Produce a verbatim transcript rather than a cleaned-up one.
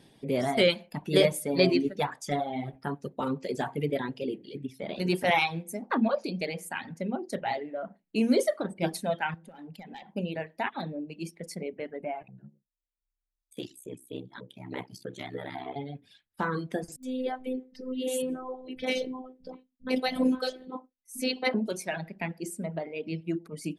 Vedere, Sì, capire le se le gli differen piace tanto quanto esatto, e vedere anche le le Le differenze. differenze. Ah, molto interessante, molto bello. I musical Sì. piacciono tanto anche a me, quindi in realtà non mi dispiacerebbe vederlo. Sì, sì, sì, anche a me questo genere fantasy, Sì. avventurino mi piace molto. Sì, poi comunque sì, poi comunque c'erano anche tantissime belle review posi